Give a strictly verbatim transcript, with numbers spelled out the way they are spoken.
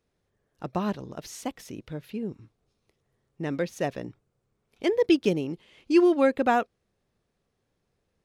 A bottle of sexy perfume. Number seven. In the beginning, you will work about